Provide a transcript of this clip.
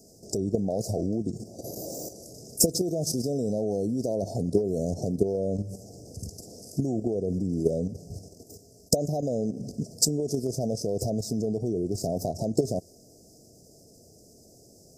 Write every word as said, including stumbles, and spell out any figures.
的一个茅草屋里。在这段时间里呢，我遇到了很多人，很多路过的旅人。当他们经过这座山的时候，他们心中都会有一个想法，他们都想